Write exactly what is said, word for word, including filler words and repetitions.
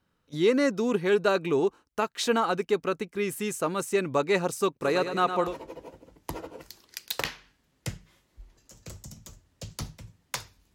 ಏನೇ ದೂರ್ ಹೇಳ್ದಾಗ್ಲೂ ತಕ್ಷಣ ಅದ್ಕೆ ಪ್ರತಿಕ್ರಿಯ್ಸಿ ಸಮಸ್ಯೆನ್ ಬಗೆಹರ್ಸೋಕ್ ಪ್ರಯತ್ನ ಪಡೋ..